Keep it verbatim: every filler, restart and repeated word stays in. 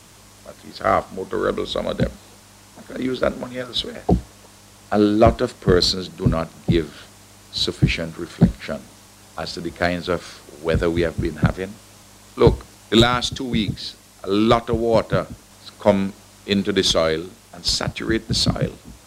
But he's half motor rebel, some of them. I'm going to use that money elsewhere. A lot of persons do not give sufficient reflection as to the kinds of weather we have been having. Look, the last two weeks, a lot of water has come into the soil and saturate the soil.